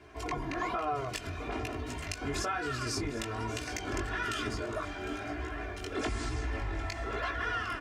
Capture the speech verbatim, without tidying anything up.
Uh, your size is deceiving on this, she said.